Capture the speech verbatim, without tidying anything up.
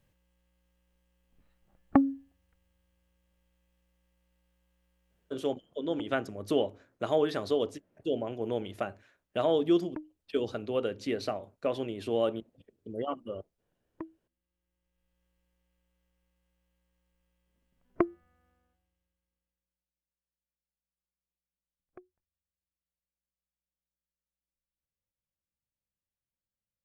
说芒果糯米饭怎么做，然后我就想说我自己做芒果糯米饭，然后 YouTube 就有很多的介绍，告诉你说你怎么样的。